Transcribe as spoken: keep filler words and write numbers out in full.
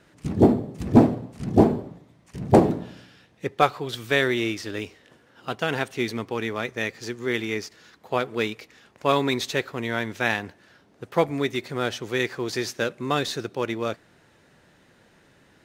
It buckles very easily. I don't have to use my body weight there because it really is quite weak. By all means check on your own van. The problem with your commercial vehicles is that most of the bodywork